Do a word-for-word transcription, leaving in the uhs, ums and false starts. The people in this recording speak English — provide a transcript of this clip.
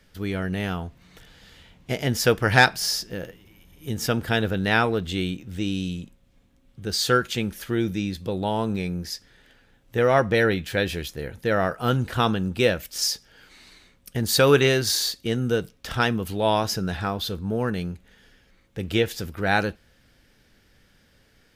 as we are now. And so perhaps uh, in some kind of analogy, the the searching through these belongings, there are buried treasures there. There are uncommon gifts. And so it is in the time of loss in the house of mourning, the gift of gratitude.